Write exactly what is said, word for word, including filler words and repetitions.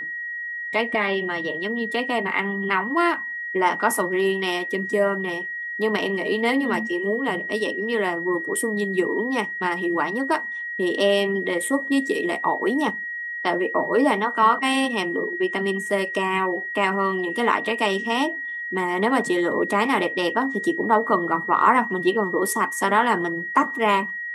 Trái cây mà dạng giống như trái cây mà ăn nóng á là có sầu riêng nè, chôm chôm nè. Nhưng mà em nghĩ nếu như mà Ừ. chị muốn là cái dạng giống như là vừa bổ sung dinh dưỡng nha mà hiệu quả nhất á, thì em đề xuất với chị là ổi nha. Tại vì ổi là nó có cái hàm lượng vitamin C cao, cao hơn những cái loại trái cây khác. Mà nếu mà chị lựa trái nào đẹp đẹp á thì chị cũng đâu cần gọt vỏ đâu, mình chỉ cần rửa sạch sau đó là mình tách ra